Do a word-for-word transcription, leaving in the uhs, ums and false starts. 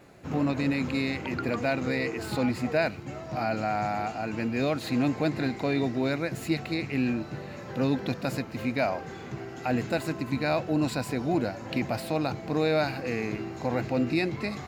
Uno tiene que eh, tratar de solicitar a la, al vendedor, si no encuentra el código cu erre, si es que el producto está certificado. Al estar certificado, uno se asegura que pasó las pruebas eh, correspondientes